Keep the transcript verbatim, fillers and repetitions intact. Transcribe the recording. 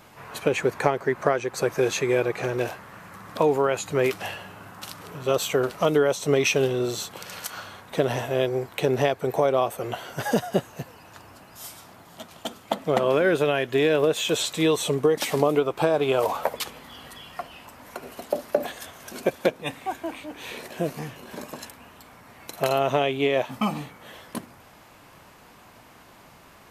especially with concrete projects like this, you got to kind of overestimate. Under, underestimation is can and can happen quite often. Well, there's an idea. Let's just steal some bricks from under the patio. Uh-huh, yeah.